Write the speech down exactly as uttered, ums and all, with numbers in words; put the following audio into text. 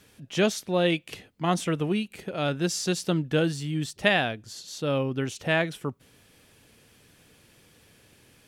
Just like Monster of the Week, uh, this system does use tags. So there's tags for